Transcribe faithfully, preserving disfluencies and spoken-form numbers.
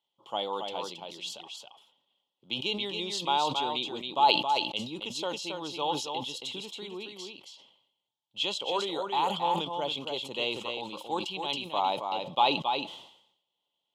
prioritizing, prioritizing yourself. yourself. Begin, Begin your new your smile, smile journey, journey with Bite, Bite, and you can start seeing results in just two to three weeks. weeks. Just, just order your at-home impression kit today for only fourteen ninety-five at Bite.